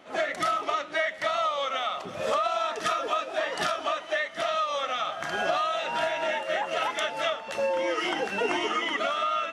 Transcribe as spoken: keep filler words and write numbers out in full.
Manteca, manteca ora! Manteca, manteca, manteca ora!